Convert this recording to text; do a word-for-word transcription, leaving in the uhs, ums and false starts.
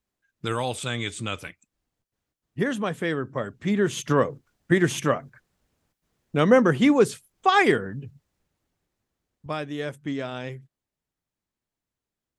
They're all saying it's nothing. Here's my favorite part. Peter Strzok. Peter Strzok. Now, remember, he was fired by the F B I